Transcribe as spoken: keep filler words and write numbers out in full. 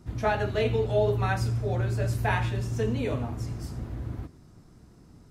tried to label all of my supporters as fascists and neo-Nazis.